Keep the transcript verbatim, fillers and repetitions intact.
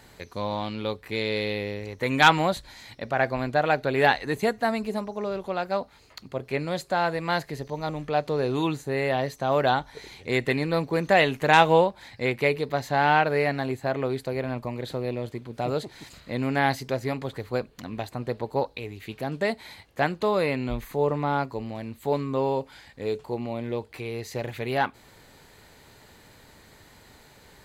con lo que tengamos eh, para comentar la actualidad. Decía también quizá un poco lo del Colacao, porque no está de más que se pongan un plato de dulce a esta hora, eh, teniendo en cuenta el trago eh, que hay que pasar de analizar lo visto ayer en el Congreso de los Diputados, en una situación pues que fue bastante poco edificante, tanto en forma como en fondo, eh, como en lo que se refería